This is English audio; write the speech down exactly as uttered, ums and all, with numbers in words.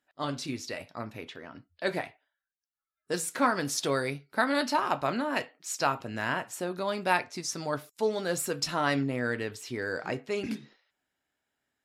on Tuesday on Patreon. Okay. This is Carmen's story. Carmen on top. I'm not stopping that. So going back to some more fullness of time narratives here, I think